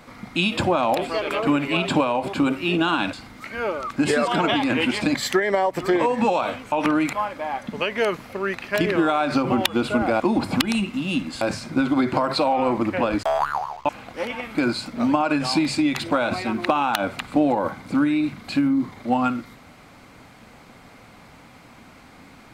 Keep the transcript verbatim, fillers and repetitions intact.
E twelve to an E twelve to an E nine. This yep. is going to be interesting. Extreme altitude. Oh boy, Alderic. Well, they go three K. Keep your eyes open for this one, guys. Ooh, three E's. There's going to be parts all over the place. Because modded C C Express in five, four, three, two, one.